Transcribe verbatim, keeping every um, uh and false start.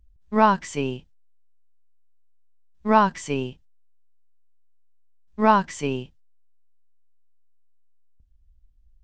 Roxy, Roxy, Roxy.